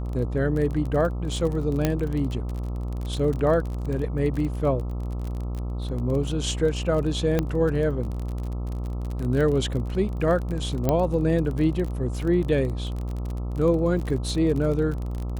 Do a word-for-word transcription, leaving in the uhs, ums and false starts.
that there may be darkness over the land of Egypt, so dark that it may be felt. So Moses stretched out his hand toward heaven, and there was complete darkness in all the land of Egypt for three days. No one could see another